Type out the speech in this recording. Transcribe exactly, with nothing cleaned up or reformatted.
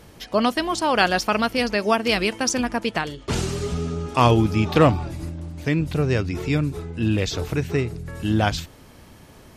Conocemos ahora las farmacias de guardia abiertas en la capital. Auditrom, centro de audición, les ofrece las